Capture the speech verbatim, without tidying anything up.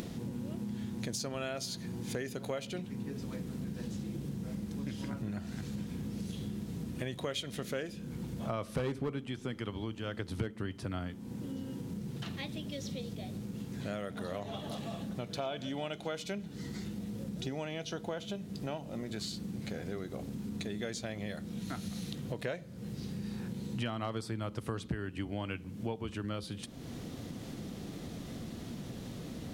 Can someone ask Faith a question? No. Any question for Faith? Uh, Faith, what did you think of the Blue Jackets' victory tonight? I think it was pretty good. All right, girl. Now, Ty, do you want a question? Do you want to answer a question? No? Let me just, okay, there we go. Okay, you guys hang here. Okay? John, obviously not the first period you wanted. What was your message